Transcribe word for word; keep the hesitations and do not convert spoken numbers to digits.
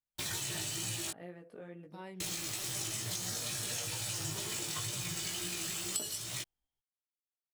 Evet öyle. Aynen.